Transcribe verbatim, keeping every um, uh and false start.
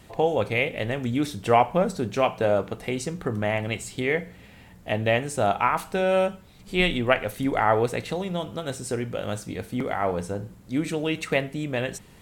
pole, okay, and then we use droppers to drop the potassium permanganate here, and then uh, after here you write a few hours, actually not, not necessary, but it must be a few hours, uh, usually twenty minutes.